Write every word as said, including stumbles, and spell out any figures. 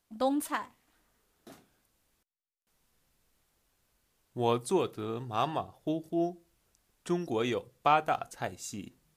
东菜。我做得马马虎虎，中国有八大菜系。